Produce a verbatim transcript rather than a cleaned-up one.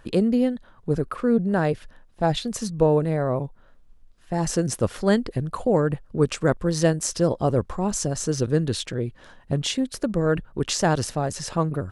The Indian, with a crude knife, fashions his bow and arrow, fastens the flint and cord, which represents still other processes of industry, and shoots the bird which satisfies his hunger.